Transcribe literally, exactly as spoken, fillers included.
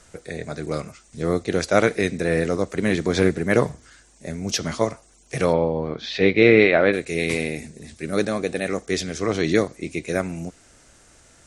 eh, matriculados. Yo quiero estar entre los dos primeros, si puede ser el primero, es mucho mejor. Pero sé que, a ver, que el primero que tengo que tener los pies en el suelo soy yo y que quedan muy...